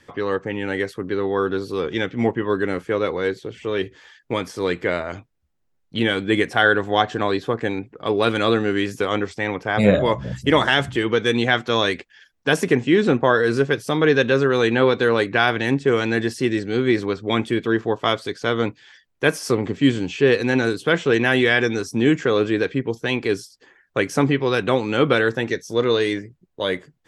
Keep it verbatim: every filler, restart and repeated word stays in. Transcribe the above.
popular opinion, I guess would be the word, is uh, you know, more people are going to feel that way, especially once like uh you know, they get tired of watching all these fucking eleven other movies to understand what's happening. Yeah, well, you don't have to, but then you have to like, that's the confusing part, is if it's somebody that doesn't really know what they're like diving into and they just see these movies with one, two, three, four, five, six, seven, that's some confusing shit. And then especially now you add in this new trilogy that people think is like, some people that don't know better think it's literally like